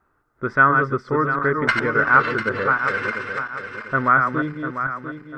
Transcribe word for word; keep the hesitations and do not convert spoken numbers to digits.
The sounds of the swords scraping together after the hit, and lastly, and lastly